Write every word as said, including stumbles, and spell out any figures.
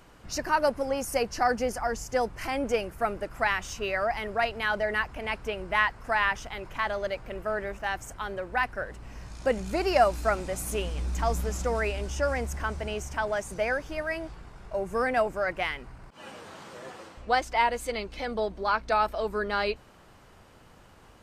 Chicago police say charges are still pending from the crash here, and right now they're not connecting that crash and catalytic converter thefts on the record. But video from the scene tells the story insurance companies tell us they're hearing over and over again. West Addison and Kimball blocked off overnight.